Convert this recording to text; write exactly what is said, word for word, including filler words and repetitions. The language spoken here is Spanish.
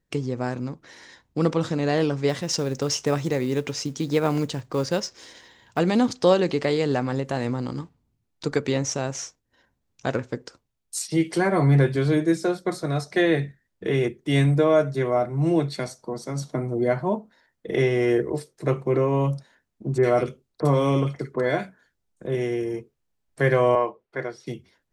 que llevar, ¿no? Uno por lo general en los viajes, sobre todo si te vas a ir a vivir a otro sitio, lleva muchas cosas, al menos todo lo que caiga en la maleta de mano, ¿no? ¿Tú qué piensas al respecto? Sí, claro, mira, yo soy de estas personas que eh, tiendo a llevar muchas cosas cuando viajo. Eh, uf, procuro llevar todo lo que pueda, eh, pero, pero sí.